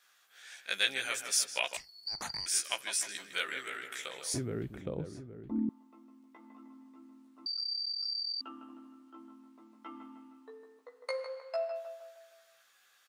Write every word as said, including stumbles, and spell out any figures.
And then you have the spot. It's obviously very, very close. Very close. Very, very close.